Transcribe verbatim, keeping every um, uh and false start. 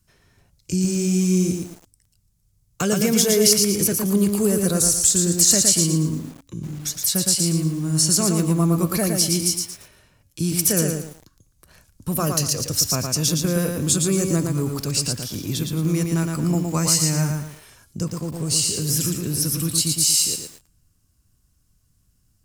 I... Ale, Ale wiem, wiem, że jeśli zakomunikuję teraz przy trzecim, przy trzecim sezonie, bo mamy go kręcić i chcę powalczyć o to wsparcie, żeby, żeby jednak był ktoś taki, żebym jednak mogła się do kogoś zwró- zwrócić